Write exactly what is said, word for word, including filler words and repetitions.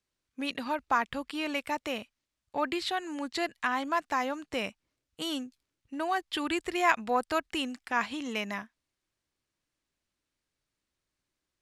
ᱢᱤᱫᱦᱚᱲ ᱯᱟᱴᱷᱚᱠᱤᱭᱟᱹ ᱞᱮᱠᱟᱛᱮ, ᱚᱰᱤᱥᱚᱱ ᱢᱩᱪᱟᱹᱫ ᱟᱭᱢᱟ ᱛᱟᱭᱚᱢ ᱛᱮ ᱤᱧ ᱱᱚᱶᱟ ᱪᱩᱨᱤᱛ ᱨᱮᱭᱟᱜ ᱵᱚᱛᱚᱨ ᱛᱤᱧ ᱠᱟᱹᱦᱤᱞ ᱞᱮᱱᱟ ᱾